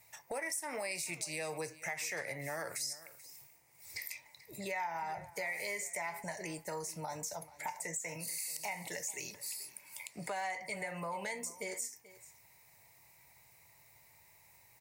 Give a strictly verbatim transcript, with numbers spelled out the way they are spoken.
What are some ways you deal with pressure and nerves? Yeah, there is definitely those months of practicing endlessly. But in the moment, it's